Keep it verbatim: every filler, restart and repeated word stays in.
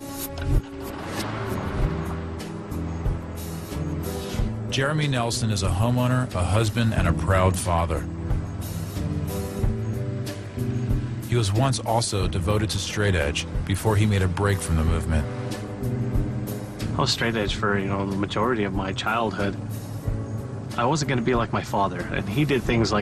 Jeremy Nelson is a homeowner, a husband, and a proud father. He was once also devoted to straight edge before he made a break from the movement. I was straight edge for, you know, the majority of my childhood. I wasn't going to be like my father, and he did things like